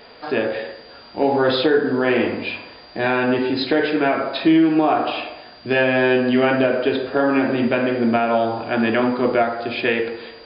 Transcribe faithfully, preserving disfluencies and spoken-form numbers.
over a certain range, and if you stretch them out too much, then you end up just permanently bending the metal and they don't go back to shape.